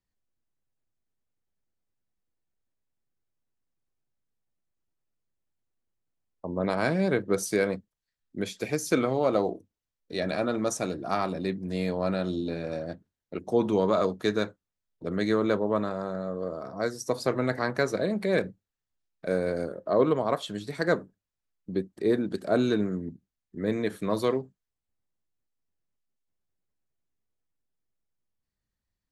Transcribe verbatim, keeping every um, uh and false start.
طب ما انا عارف، بس يعني مش تحس اللي هو لو، يعني انا المثل الاعلى لابني وانا ال- القدوه بقى وكده، لما يجي يقول لي يا بابا انا عايز استفسر منك عن كذا ايا كان، آه، اقول له ما اعرفش، مش دي حاجه بتقل بتقلل مني في نظره؟